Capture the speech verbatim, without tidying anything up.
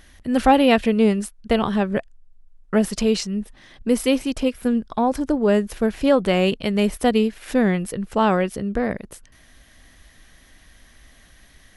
In the Friday afternoons, they don't have re- recitations. Miss Stacy takes them all to the woods for a field day, and they study ferns and flowers and birds.